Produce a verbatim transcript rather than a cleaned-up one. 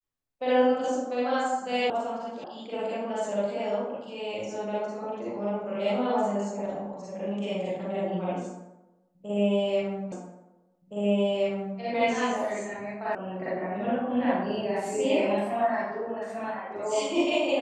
Pero nunca supe más de él, pasamos el tiempo y creo que nunca se lo quedó porque eso luego se convirtió como en un problema, además en la escuela tampoco se permitía intercambiar animales. Em, em, pero sí, Exacto, y ¿sabes? también para intercambiarlo con una amiga, así Sí, de una semana tú, una semana yo.